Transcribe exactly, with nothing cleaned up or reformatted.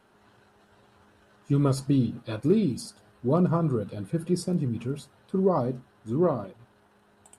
You must be at least one hundred and fifty centimeters to ride the ride.